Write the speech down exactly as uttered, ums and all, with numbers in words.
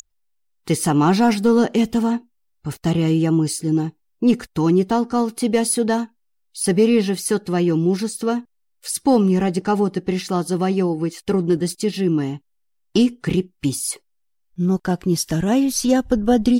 «Ты сама жаждала этого?» — повторяю я мысленно. «Никто не толкал тебя сюда. Собери же все твое мужество, вспомни, ради кого ты пришла завоевывать труднодостижимое, и крепись». Но как ни стараюсь я подбодрить